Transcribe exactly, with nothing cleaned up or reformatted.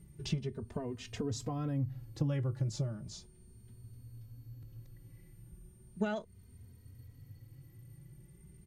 strategic approach to responding to labor concerns? Well,